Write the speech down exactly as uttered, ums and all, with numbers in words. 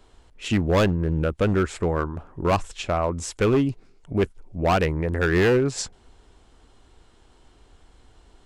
She won in the thunderstorm, Rothschild's filly, with wadding in her ears.